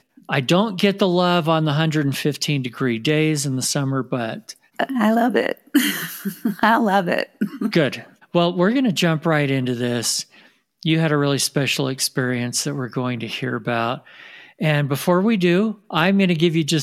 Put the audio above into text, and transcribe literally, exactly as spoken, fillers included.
I don't get the love on the one hundred fifteen degree days in the summer, but I love it. I love it. Good. Well, we're going to jump right into this. You had a really special experience that we're going to hear about. And before we do, I'm going to give you just